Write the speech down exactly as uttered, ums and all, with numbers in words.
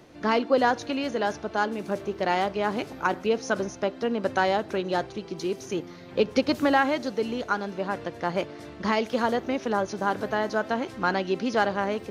घायल को इलाज के लिए जिला अस्पताल में भर्ती कराया गया है। आरपीएफ सब इंस्पेक्टर ने बताया, ट्रेन यात्री की जेब से एक टिकट मिला है जो दिल्ली आनंद विहार तक का है। घायल की हालत में फिलहाल सुधार बताया जाता है। माना यह भी जा रहा है कि